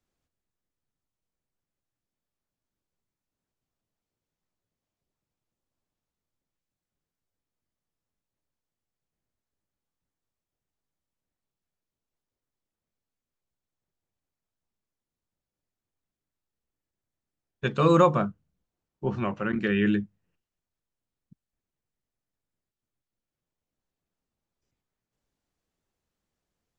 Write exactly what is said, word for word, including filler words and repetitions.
De toda Europa. Uf, no, pero increíble.